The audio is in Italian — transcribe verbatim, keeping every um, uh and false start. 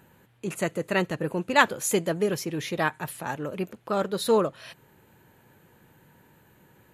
il settecentotrenta precompilato, se davvero si riuscirà a farlo. Ricordo solo